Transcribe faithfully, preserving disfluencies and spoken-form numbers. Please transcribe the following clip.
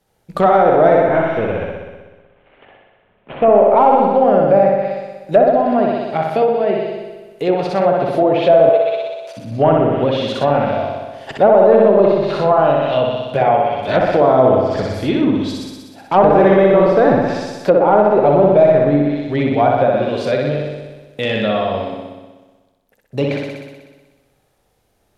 He cried right after that. So I was going back. That's why I'm like, I felt like it was kind of like the foreshadow. Wonder what she's crying about. That was, there's no way she's crying about. That's why I was confused. I was, it didn't make no sense. Because honestly, I went back and re re-watched that little segment, and um, they